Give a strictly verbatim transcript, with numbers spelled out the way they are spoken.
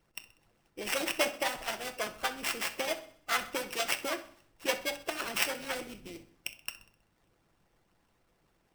Les inspecteurs arrêtent un premier suspect, Arthur Johnson, qui est pourtant un sérieux alibi.